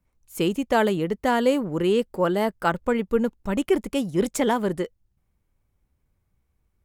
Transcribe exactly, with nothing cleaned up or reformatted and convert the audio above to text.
செய்தித்தாள எடுத்தாலே ஒரே கொலை, கற்பழிப்புன்னு படிக்கிறதுக்கே எரிச்சலா வருது.